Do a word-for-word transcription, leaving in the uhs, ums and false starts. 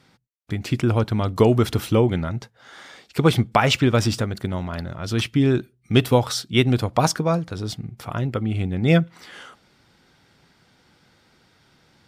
den Titel heute mal Go with the Flow genannt. Ich gebe euch ein Beispiel, was ich damit genau meine. Also ich spiele mittwochs, jeden Mittwoch Basketball. Das ist ein Verein bei mir hier in der Nähe.